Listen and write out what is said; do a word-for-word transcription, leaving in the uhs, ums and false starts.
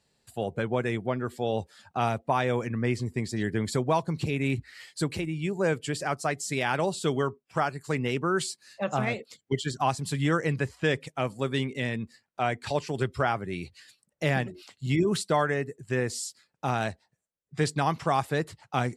But what a wonderful uh, bio and amazing things that you're doing. So welcome, Katie. So Katie, you live just outside Seattle. So we're practically neighbors. That's uh, right. Which is awesome. So you're in the thick of living in uh, cultural depravity. And mm-hmm. you started this uh, this nonprofit, uh,